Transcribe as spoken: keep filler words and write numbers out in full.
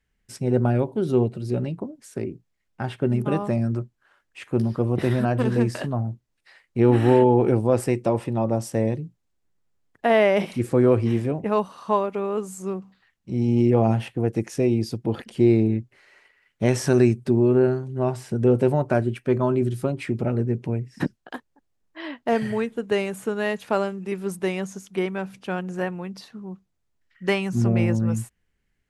Assim, ele é maior que os outros e eu nem comecei. Acho que eu nem Nó. pretendo. Acho que eu nunca vou terminar de ler isso, não. Eu vou, eu vou aceitar o final da série, É, que foi horrível, é horroroso. e eu acho que vai ter que ser isso, porque essa leitura, nossa, deu até vontade de pegar um livro infantil para ler depois. É muito denso, né? Te falando de livros densos, Game of Thrones é muito denso mesmo, Muito. assim.